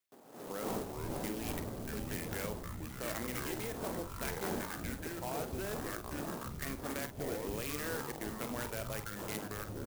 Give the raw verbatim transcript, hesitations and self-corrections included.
Bro, delete. There you go. So I'm going to give you a couple seconds to pause this and come back to it later if you're somewhere that like